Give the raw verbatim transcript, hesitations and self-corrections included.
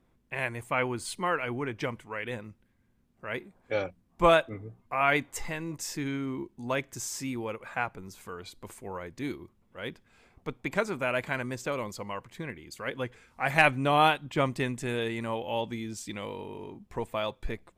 And if I was smart, I would have jumped right in, right? Yeah. But mm-hmm. I tend to like to see what happens first before I do, right? But because of that, I kind of missed out on some opportunities, right? Like I have not jumped into, you know, all these, you know, profile pic